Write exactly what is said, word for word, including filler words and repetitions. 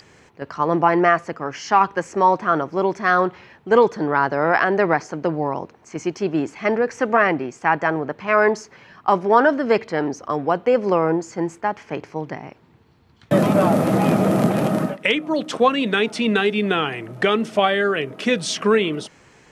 The Columbine massacre shocked the small town of Littletown, Littleton rather, and the rest of the world. C C T V's Hendrik Sabrandi sat down with the parents of one of the victims on what they've learned since that fateful day. April twentieth, nineteen ninety-nine, gunfire and kids' screams.